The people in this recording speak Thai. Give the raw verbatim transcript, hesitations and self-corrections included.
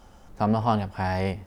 ซ้อมละครกับใคร